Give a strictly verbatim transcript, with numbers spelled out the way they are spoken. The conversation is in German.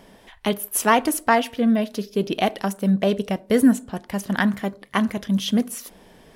Als zweites Beispiel möchte ich dir die Ad aus dem Baby Gut Business Podcast von Ann-Kathrin Schmitz